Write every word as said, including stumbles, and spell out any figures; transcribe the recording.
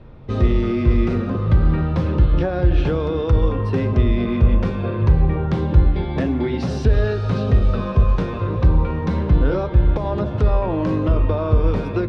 Casualty, and we sit up on a throne above the